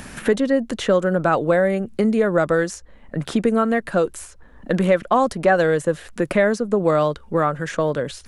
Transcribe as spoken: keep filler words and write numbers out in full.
fidgeted the children about wearing India rubbers and keeping on their coats, and behaved altogether as if the cares of the world were on her shoulders.